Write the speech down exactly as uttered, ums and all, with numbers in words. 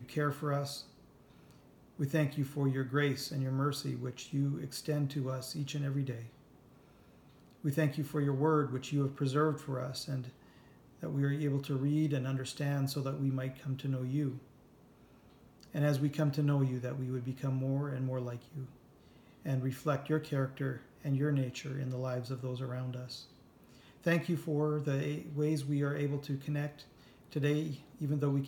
You care for us. We thank you for your grace and your mercy, which you extend to us each and every day. We thank you for your word, which you have preserved for us, and that we are able to read and understand so that we might come to know you. And as we come to know you, that we would become more and more like you and reflect your character and your nature in the lives of those around us. Thank you for the ways we are able to connect today, even though we